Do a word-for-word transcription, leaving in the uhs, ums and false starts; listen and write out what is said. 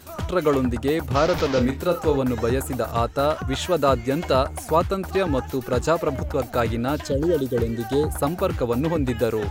ರಾಷ್ಟ್ರಗಳೊಂದಿಗೆ ಭಾರತದ ಮಿತ್ರತ್ವವನ್ನು ಬಯಸಿದ ಆತ ವಿಶ್ವದಾದ್ಯಂತ ಸ್ವಾತಂತ್ರ್ಯ ಮತ್ತು ಪ್ರಜಾಪ್ರಭುತ್ವಕ್ಕಾಗಿನ ಚಳುವಳಿಗಳೊಂದಿಗೆ ಸಂಪರ್ಕವನ್ನು ಹೊಂದಿದ್ದರು.